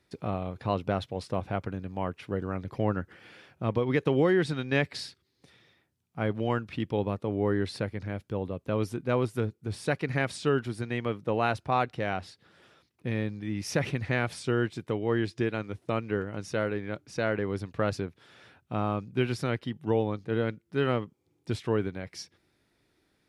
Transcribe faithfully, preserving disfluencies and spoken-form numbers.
uh, college basketball stuff happening in March right around the corner. Uh, but we get the Warriors and the Knicks. I warned people about the Warriors' second half buildup. That was the, that was the the second half surge was the name of the last podcast, and the second half surge that the Warriors did on the Thunder on Saturday Saturday was impressive. Um, they're just gonna keep rolling. They're gonna they're gonna destroy the Knicks.